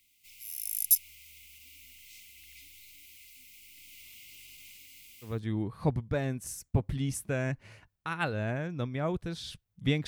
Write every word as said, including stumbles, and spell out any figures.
Prowadził hop bands, poplistę, ale no miał też większe